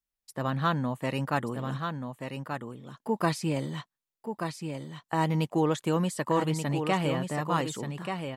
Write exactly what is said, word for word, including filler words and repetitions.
Tavan Hannoverin kaduilla. Hannoverin kaduilla. Kuka siellä? Kuka siellä? Ääneni kuulosti omissa korvissani käheältä ja vaisuulta.